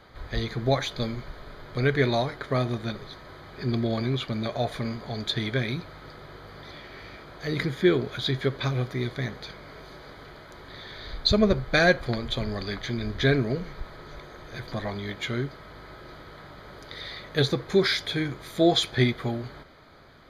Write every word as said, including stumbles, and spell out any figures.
and you can watch them whenever you like, rather than in the mornings when they're often on T V, and you can feel as if you're part of the event. Some of the bad points on religion in general, if not on YouTube, is the push to force people